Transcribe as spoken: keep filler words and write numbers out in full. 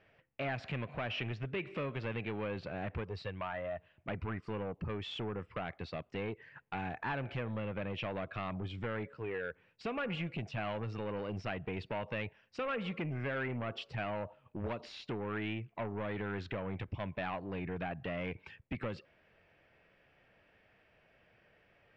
ask him a question, because the big focus, I think it was, uh, I put this in my uh, my brief little post sort of practice update. Uh, Adam Kimmelman of N H L dot com was very clear. Sometimes you can tell, this is a little inside baseball thing, sometimes you can very much tell what story a writer is going to pump out later that day, because